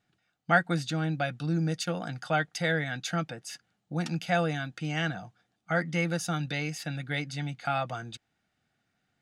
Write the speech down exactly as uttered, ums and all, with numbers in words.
Mark was joined by Blue Mitchell and Clark Terry on trumpets, Wynton Kelly on piano, Art Davis on bass, and the great Jimmy Cobb on drums.